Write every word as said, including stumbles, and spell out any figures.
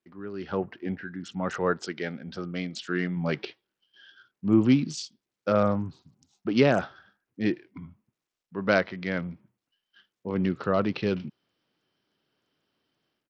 really helped introduce martial arts again into the mainstream, like, movies. Um, but yeah, it, we're back again with a new Karate Kid.